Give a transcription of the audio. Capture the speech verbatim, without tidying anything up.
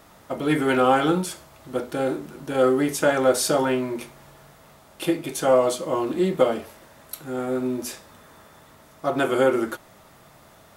I believe they're in Ireland, but they're, they're a retailer selling kit guitars on eBay, and I'd never heard of the